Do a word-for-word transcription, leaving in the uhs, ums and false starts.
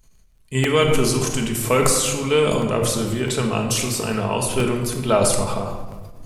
Ewald besuchte die Volksschule und absolvierte im Anschluss eine Ausbildung zum Glasmacher.